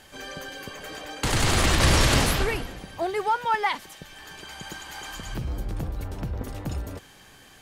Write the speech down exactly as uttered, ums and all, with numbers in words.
Three! Only one more left!